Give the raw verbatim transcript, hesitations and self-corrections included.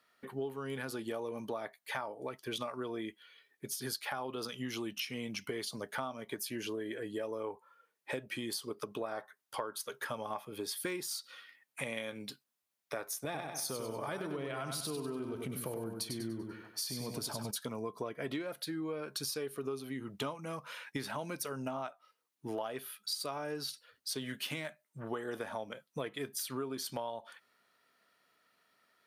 Wolverine has a yellow and black cowl. Like there's not really, it's his cowl doesn't usually change based on the comic. It's usually a yellow headpiece with the black parts that come off of his face, and that's that. So, so either way, way I'm, I'm still really looking, looking forward to seeing what this helmet's going to look like. I do have to uh, to say, for those of you who don't know, these helmets are not life-sized, so you can't wear the helmet. Like, it's really small.